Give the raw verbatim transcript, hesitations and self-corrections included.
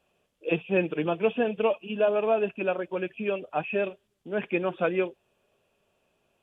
es centro y macrocentro, y la verdad es que la recolección ayer no es que no salió